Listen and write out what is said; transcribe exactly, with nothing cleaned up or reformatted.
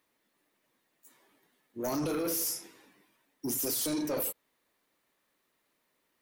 Wanderers is the strength of